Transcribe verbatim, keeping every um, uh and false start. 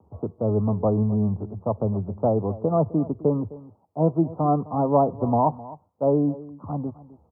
put their Mumbai Indians at the top end of the table. Chennai Super Kings, every time I write them off, they kind of